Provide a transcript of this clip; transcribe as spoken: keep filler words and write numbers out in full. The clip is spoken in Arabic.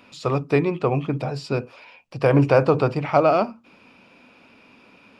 مسلسلات تاني أنت ممكن تحس تتعمل تلاتة وتلاتين حلقة.